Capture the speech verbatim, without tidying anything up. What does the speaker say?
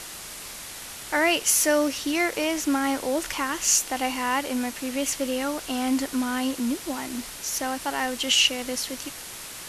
Alright, so here is my old cast that I had in my previous video and my new one. So I thought I would just share this with you.